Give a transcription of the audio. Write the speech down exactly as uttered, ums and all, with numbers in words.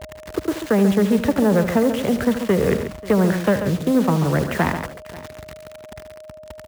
The stranger, he took another coach and pursued, feeling certain he was on the right track.